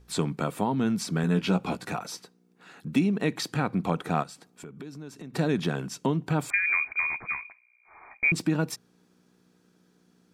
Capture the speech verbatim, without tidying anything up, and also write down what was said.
zum Performance Manager Podcast, dem Expertenpodcast für Business Intelligence und Performance Inspiration.